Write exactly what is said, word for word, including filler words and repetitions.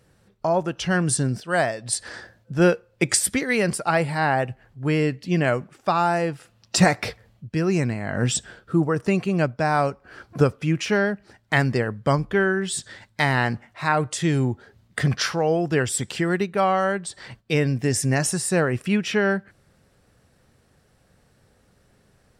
all the terms and threads. The experience I had with, you know, five tech billionaires who were thinking about the future and their bunkers and how to control their security guards in this necessary future.